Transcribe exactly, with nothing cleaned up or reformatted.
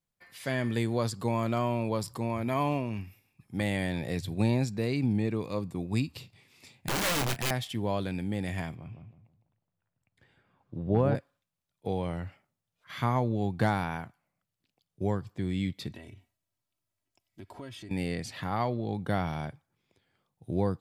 Family, what's going on? What's going on? Man, it's Wednesday, middle of the week. And I'm going to ask you all in a minute, have I? What or how will God work through you today? The question is, how will God work